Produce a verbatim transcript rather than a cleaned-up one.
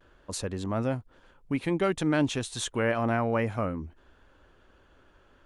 said his mother. "We can go to Manchester Square on our way home."